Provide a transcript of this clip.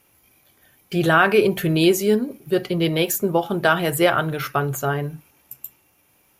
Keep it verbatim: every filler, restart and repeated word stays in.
Die Lage in Tunesien wird in den nächsten Wochen daher sehr angespannt sein.